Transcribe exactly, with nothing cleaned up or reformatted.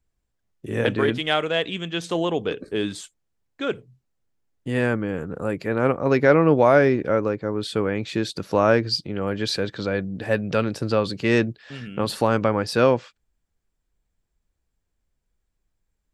Yeah, and dude. breaking out of that, even just a little bit, is good. Yeah, man. Like, and I don't like. I don't know why. I like. I was so anxious to fly because you know I just said because I hadn't done it since I was a kid. Mm-hmm. And I was flying by myself.